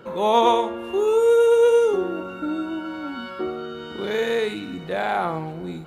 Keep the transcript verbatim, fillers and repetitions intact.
Oh, ooh, ooh, way down we